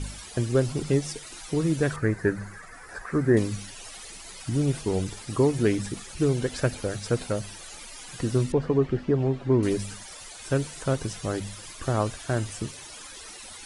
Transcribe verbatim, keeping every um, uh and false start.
And when he is fully decorated, screwed in, uniformed, gold-laced, plumed, et cetera, et cetera, it is impossible to feel more glorious, self-satisfied, proud, handsome.